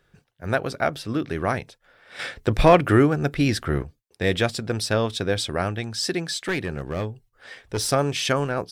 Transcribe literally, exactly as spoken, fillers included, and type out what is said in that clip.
And that was absolutely right. The pod grew and the peas grew. They adjusted themselves to their surroundings, sitting straight in a row. The sun shone out